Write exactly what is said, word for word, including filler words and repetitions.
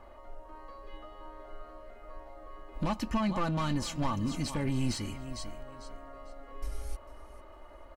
Multiplying by minus one is very easy.